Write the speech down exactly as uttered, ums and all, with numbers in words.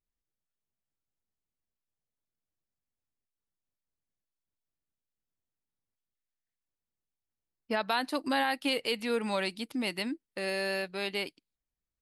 Ya ben çok merak e- ediyorum, oraya gitmedim. Ee, böyle